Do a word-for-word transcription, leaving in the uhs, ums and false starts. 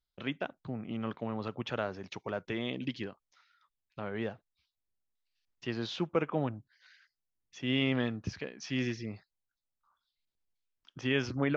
Rita, pum, y nos lo comemos a cucharadas, el chocolate líquido, la bebida. Sí, eso es súper común. Sí, men, es que, sí, sí, sí. Sí, es muy